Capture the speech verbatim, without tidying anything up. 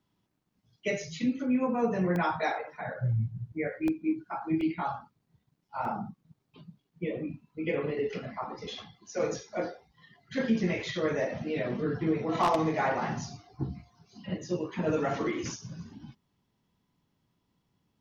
gets two from U of O, then we're knocked out entirely. We are we we we become, um, you know, we, we get omitted from the competition. So it's uh, tricky to make sure that you know we're doing we're following the guidelines, and so we're kind of the referees.